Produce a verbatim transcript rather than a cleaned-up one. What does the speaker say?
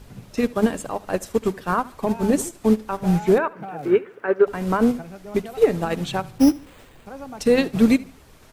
Till Brönner ist auch als Fotograf, Komponist und Arrangeur unterwegs, also ein Mann mit vielen Leidenschaften. Till, du liebst